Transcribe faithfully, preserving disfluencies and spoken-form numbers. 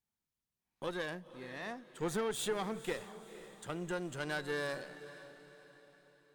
어제 예. 조세호 씨와 함께 전전전야제